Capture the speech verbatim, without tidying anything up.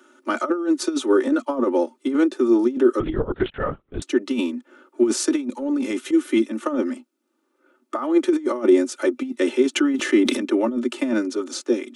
My utterances were inaudible even to the leader of the orchestra, Mister Dean, who was sitting only a few feet in front of me. Bowing to the audience, I beat a hasty retreat into one of the cannons of the stage.